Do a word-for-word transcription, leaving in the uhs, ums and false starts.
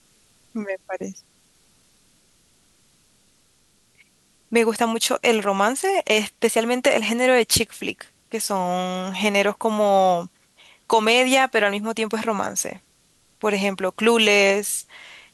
Me parece. Me gusta mucho el romance, especialmente el género de chick flick, que son géneros como comedia, pero al mismo tiempo es romance. Por ejemplo, Clueless,